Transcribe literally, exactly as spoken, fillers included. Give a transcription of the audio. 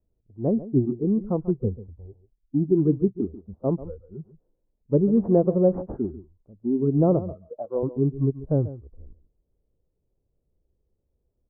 It may seem incomprehensible, even ridiculous to some persons, but it is nevertheless true that we were none of us ever on intimate terms with him.